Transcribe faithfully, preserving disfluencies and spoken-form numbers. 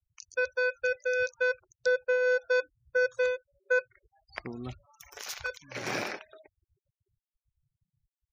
सोलह